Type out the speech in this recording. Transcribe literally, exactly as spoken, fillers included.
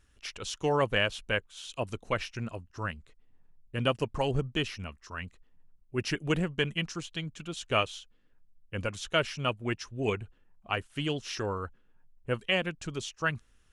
a score of aspects of the question of drink, and of the prohibition of drink, which it would have been interesting to discuss, and the discussion of which would, I feel sure, have added to the strength